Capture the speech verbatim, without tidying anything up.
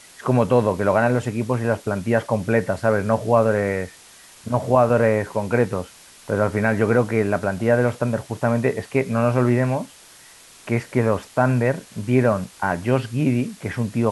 Es como todo, que lo ganan los equipos y las plantillas completas, ¿sabes? No jugadores, no jugadores concretos. Entonces, al final, yo creo que la plantilla de los Thunder, justamente, es que no nos olvidemos que es que los Thunder dieron a Josh Giddey, que es un tío